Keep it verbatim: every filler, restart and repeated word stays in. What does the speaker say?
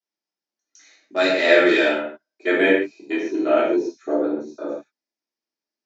By area, Quebec is the largest province of